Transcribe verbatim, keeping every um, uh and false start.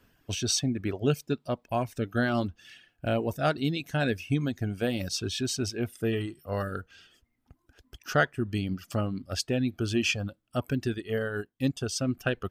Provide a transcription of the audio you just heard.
just seem to be lifted up off the ground uh, without any kind of human conveyance. It's just as if they are tractor beamed from a standing position up into the air into some type of